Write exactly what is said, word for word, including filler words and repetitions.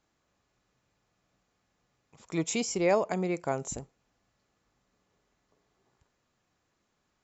включи сериал американцы